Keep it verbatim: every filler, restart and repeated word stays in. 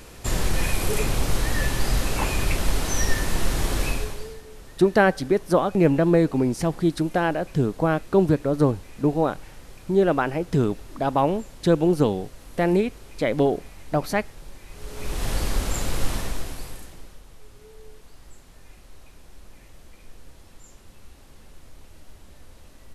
Chúng ta chỉ biết rõ niềm đam mê của mình sau khi chúng ta đã thử qua công việc đó rồi, đúng không ạ? Như là bạn hãy thử đá bóng, chơi bóng rổ, tennis, chạy bộ, đọc sách.